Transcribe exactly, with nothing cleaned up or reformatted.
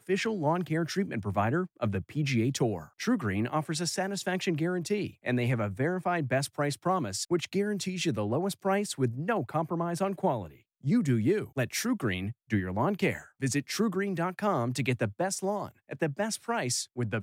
official lawn care treatment provider of the P G A Tour. TruGreen offers a satisfaction guarantee, and they have a verified best price promise, which guarantees you the lowest price with no compromise on quality. You do you. Let TruGreen do your lawn care. Visit True Green dot com to get the best lawn at the best price with the